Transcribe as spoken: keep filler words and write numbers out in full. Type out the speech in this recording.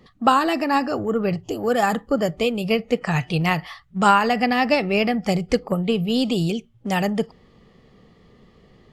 பாலகனாக உருவெடுத்து ஒரு அற்புதத்தை நிகழ்த்தி காட்டினார். பாலகனாக வேடம் தரித்து கொண்டு வீதியில் நடந்து